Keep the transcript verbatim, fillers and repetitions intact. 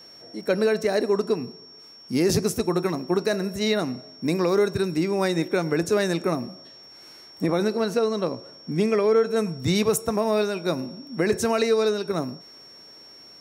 ഈ കണ്ണുകാഴ്ച ആര് കൊടുക്കും? യേശുക്രിസ്തു കൊടുക്കണം. കൊടുക്കാൻ എന്ത് ചെയ്യണം? നിങ്ങൾ ഓരോരുത്തരും ദീപമായി നിൽക്കണം, വെളിച്ചമായി നിൽക്കണം. നീ പറഞ്ഞൊക്കെ മനസ്സിലാകുന്നുണ്ടോ? നിങ്ങൾ ഓരോരുത്തരും ദീപസ്തംഭം പോലെ നിൽക്കണം, വെളിച്ചമാളിക പോലെ നിൽക്കണം.